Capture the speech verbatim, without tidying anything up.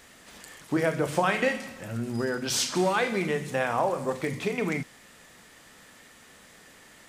We have defined it, and we're describing it now, and we're continuing.